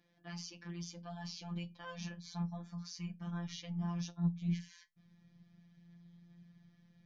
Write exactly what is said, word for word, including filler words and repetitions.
ainsi que les séparations d'étages sont renforcées par un chaînage en tuf.